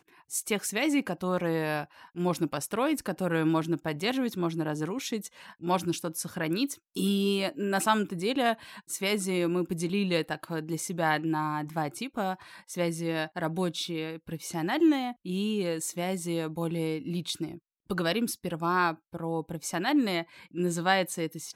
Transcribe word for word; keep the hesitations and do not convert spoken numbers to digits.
с тех связей, которые можно построить, которые можно поддерживать, можно разрушить, можно что-то сохранить. И на самом-то деле связи мы поделили так для себя на два типа. Связи рабочие, профессиональные и связи более личные. Поговорим сперва про профессиональные. Называется это